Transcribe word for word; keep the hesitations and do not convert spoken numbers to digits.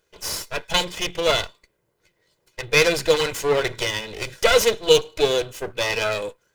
That pumped people up. And Beto's going for it again. It doesn't look good for Beto.